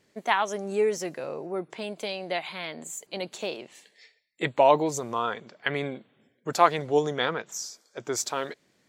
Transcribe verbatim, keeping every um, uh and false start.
one thousand years ago were painting their hands in a cave. It boggles the mind. I mean, we're talking woolly mammoths at this time.